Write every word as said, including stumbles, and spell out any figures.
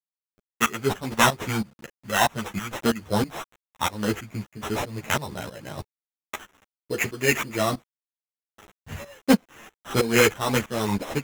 it just comes down to the offense needs thirty points. I don't know if you can consistently count on that right now. What's your prediction, John? So we had a comment from six